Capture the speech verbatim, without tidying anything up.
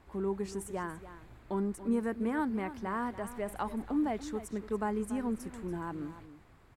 ökologisches Ja. Und mir wird mehr und mehr klar, dass wir es auch im Umweltschutz mit Globalisierung zu tun haben.